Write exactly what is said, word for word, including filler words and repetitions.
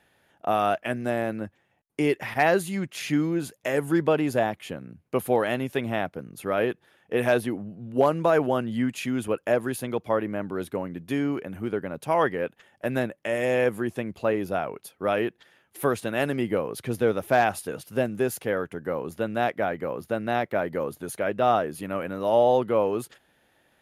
Uh, and then it has you choose everybody's action before anything happens, right? It has you one by one, you choose what every single party member is going to do and who they're going to target. And then everything plays out, right? First an enemy goes because they're the fastest. Then this character goes. Then that guy goes. Then that guy goes. This guy dies, you know, and it all goes.